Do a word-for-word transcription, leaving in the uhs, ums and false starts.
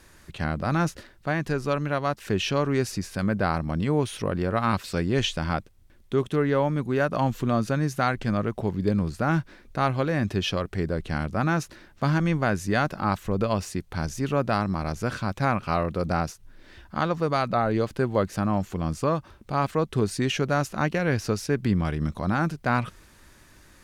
کردن است و انتظار می‌رود فشار روی سیستم درمانی استرالیا را افزایش دهد. دکتر یائو میگوید آنفولانزا نیز در کنار کووید نوزده در حال انتشار پیدا کردن است و همین وضعیت افراد آسیب پذیر را در معرض خطر قرار داده است. علاوه بر دریافت واکسن آنفولانزا، به افراد توصیه شده است اگر احساس بیماری می‌کنند در